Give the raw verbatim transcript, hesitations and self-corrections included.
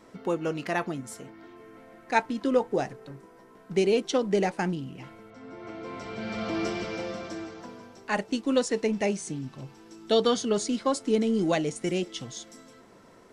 pueblo nicaragüense. Capítulo cuarto. Derecho de la familia. Artículo setenta y cinco. Todos los hijos tienen iguales derechos.